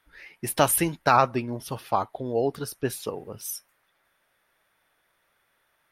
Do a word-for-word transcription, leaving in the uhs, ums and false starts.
Está sentado em um sofá com outras pessoas.